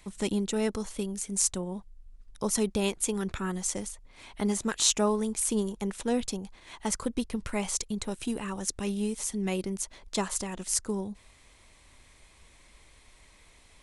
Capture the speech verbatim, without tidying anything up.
of the enjoyable things in store, also dancing on Parnassus, and as much strolling, singing and flirting as could be compressed into a few hours by youths and maidens just out of school.